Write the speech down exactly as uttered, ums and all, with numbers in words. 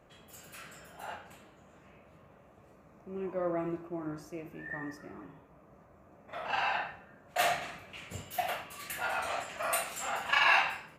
I'm going to go around the corner, see if he calms down.